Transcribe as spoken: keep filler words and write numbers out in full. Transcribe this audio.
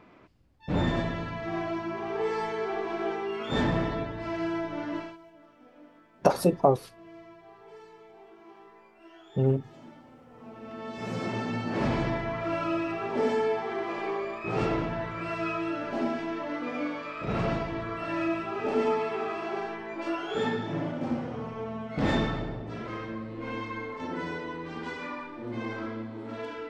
تحصيل حاصل. مم.